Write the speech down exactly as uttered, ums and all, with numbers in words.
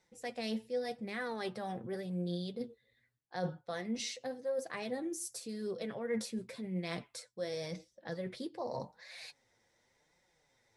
It's like I feel like now I don't really need a bunch of those items to in order to connect with other people.